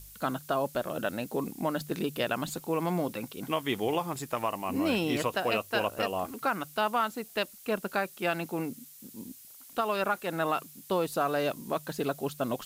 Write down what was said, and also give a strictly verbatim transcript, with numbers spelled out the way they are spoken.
kannattaa operoida, niin kuin monesti liike-elämässä kuulemma muutenkin. No vivullahan sitä varmaan noin niin, isot että, pojat että, tuolla pelaa. Kannattaa vaan sitten kerta kaikkiaan niin kuin taloja rakennella toisaalle ja vaikka sillä kustannuksella,